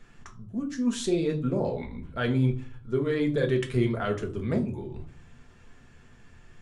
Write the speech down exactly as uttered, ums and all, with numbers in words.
Would you say it long? I mean, the way that it came out of the mango.